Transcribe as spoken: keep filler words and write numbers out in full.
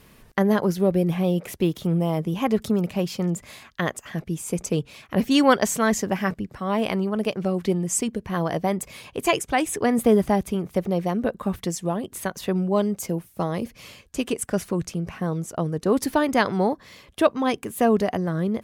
And that was Robin Haig speaking there, the Head of Communications at Happy City. And if you want a slice of the happy pie and you want to get involved in the Superpower event, it takes place Wednesday the thirteenth of November at Crofters Rights. That's from one till five. Tickets cost fourteen pounds on the door. To find out more, drop Mike Zelda a line,